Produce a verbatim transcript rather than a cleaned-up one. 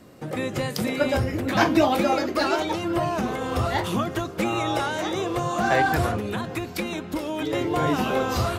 side से